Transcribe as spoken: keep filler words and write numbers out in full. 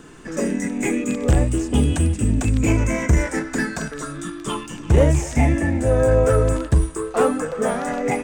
Yes, you know I'm crying.